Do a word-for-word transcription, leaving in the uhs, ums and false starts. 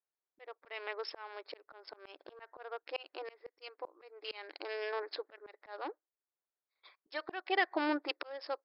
pero por ahí me gustaba mucho el consomé. Y me acuerdo que en ese tiempo vendían en el supermercado. Yo creo que era como un tipo de sopa